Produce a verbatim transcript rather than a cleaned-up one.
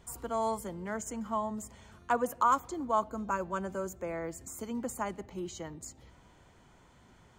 hospitals and nursing homes, I was often welcomed by one of those bears sitting beside the patient.